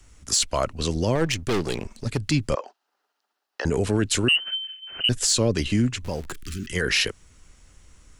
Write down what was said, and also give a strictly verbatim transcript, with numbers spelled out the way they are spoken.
The spot was a large building like a depot, and over its roof, Smith saw the huge bulk of an airship.